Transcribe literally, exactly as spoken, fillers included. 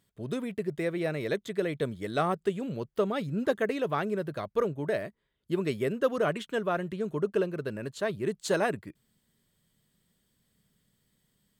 புது வீட்டுக்கு தேவையான எலக்ட்ரிக்கல் ஐட்டம் எல்லாத்தையும் மொத்தமா இந்த கடையில வாங்கினதுக்கு அப்புறம் கூட இவங்க எந்த ஒரு அடிஷனல் வாரண்டியும் கொடுக்கலங்கறத நினைச்சா எரிச்சலா இருக்கு.